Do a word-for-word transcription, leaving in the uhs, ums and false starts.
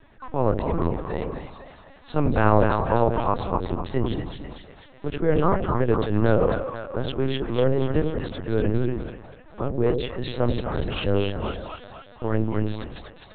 quality of things, some balance of all possible contingencies, which we are not permitted to know, lest we should learn indifference to good and evil, but which is sometimes shown us. For instance,